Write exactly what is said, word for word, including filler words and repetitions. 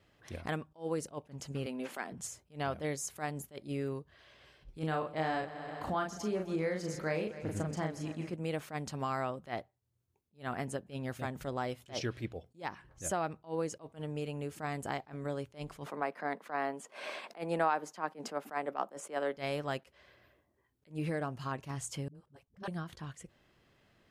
Yeah. And I'm always open to meeting new friends. You know, yeah. there's friends that you, you know, uh, quantity of years is great, but sometimes you, you could meet a friend tomorrow that, you know, ends up being your friend yeah. for life. That, it's your people. Yeah. yeah. So I'm always open to meeting new friends. I, I'm really thankful for my current friends. And, you know, I was talking to a friend about this the other day, like, and you hear it on podcasts too, like cutting off toxic.